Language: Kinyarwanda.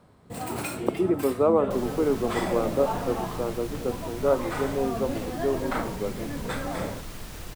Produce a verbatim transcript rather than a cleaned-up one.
Indirimbo zabanje gukorerwa mu Rwanda ukazisanga zidatunganyije neza mu buryo wifuzaga.